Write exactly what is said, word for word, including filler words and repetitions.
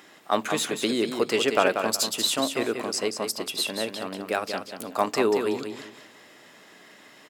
En plus, le pays est protégé par la Constitution et le Conseil constitutionnel qui en est le gardien. Donc en théorie,